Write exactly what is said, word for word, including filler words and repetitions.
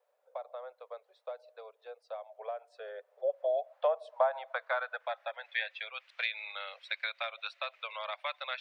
Departamentul pentru situații de urgență, ambulanțe, U P U, toți banii pe care departamentul i-a cerut prin secretarul de stat, domnul Arafat, în